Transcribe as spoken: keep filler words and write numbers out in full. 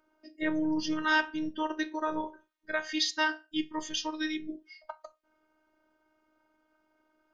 Evolucionà a pintor decorador, grafista i professor de dibuix.